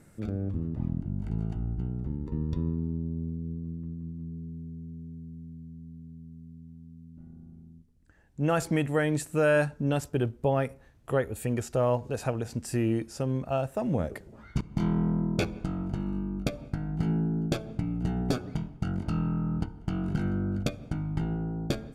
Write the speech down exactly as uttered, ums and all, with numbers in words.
Nice mid-range there, nice bit of bite, great with fingerstyle. Let's have a listen to some uh, thumb work.